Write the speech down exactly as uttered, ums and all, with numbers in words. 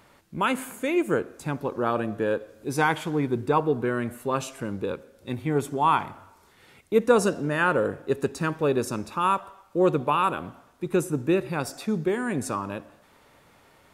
My favorite template routing bit is actually the double bearing flush trim bit, and here's why. It doesn't matter if the template is on top or the bottom because the bit has two bearings on it